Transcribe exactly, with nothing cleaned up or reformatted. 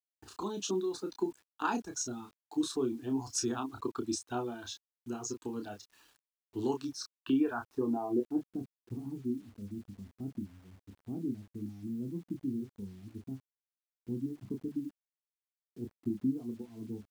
v konečnom dôsledku aj tak sa ku svojim emóciám ako keby staváš, dá sa povedať, logicky, racionálne, až tak kvázi, a to je to patí, kvázi racionálne, lebo si si vieš povedať, že sa od nej ako keby odstúpi, alebo, alebo